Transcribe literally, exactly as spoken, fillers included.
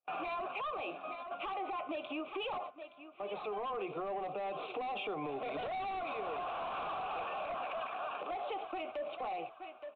Now tell me, how does that make you feel? Make you feel? Like a sorority girl in a bad slasher movie. Where are you? Let's just put it this way. Put it this